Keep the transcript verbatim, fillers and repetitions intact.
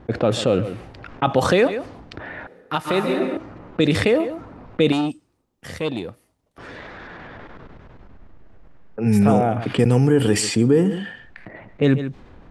respecto al Sol. Apogeo, afedio, perigeo, perigelio. No, ¿qué nombre recibe? El